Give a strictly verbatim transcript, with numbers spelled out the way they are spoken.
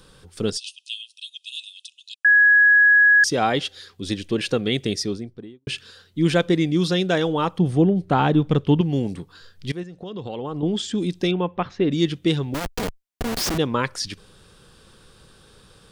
O Francisco tem o emprego dele em outro lugar. Sociais, os editores também têm seus empregos, e o Japeri News ainda é um ato voluntário para todo mundo. De vez em quando rola um anúncio e tem uma parceria de permuta com o Cinemax de